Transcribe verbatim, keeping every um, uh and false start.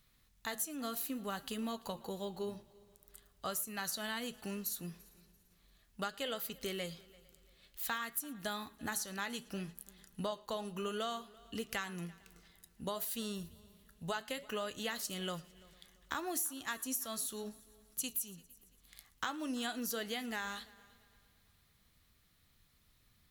Ati ngofi buake moko korogo osi nationali kunsu buake lo fitele fa ati dan nationali kun bo konglolo likanu bo fin buake klo yafien lo amusi ati sonsu titi amunia nzolienga